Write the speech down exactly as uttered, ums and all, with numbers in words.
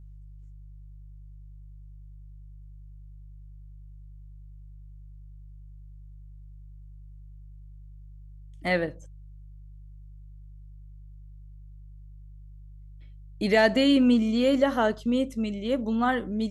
Evet. İrade-i milliye ile hakimiyet milliye, bunlar